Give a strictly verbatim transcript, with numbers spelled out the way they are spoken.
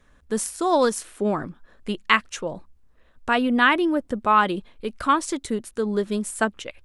The soul is form, the actual. By uniting with the body, it constitutes the living subject.